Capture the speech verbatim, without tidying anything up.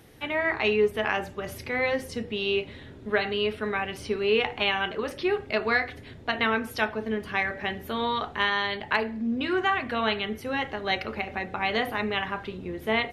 I used it as whiskers to be Remy from Ratatouille, and it was cute, it worked, but now I'm stuck with an entire pencil, and I knew that going into it, that like, okay, if I buy this, I'm gonna have to use it.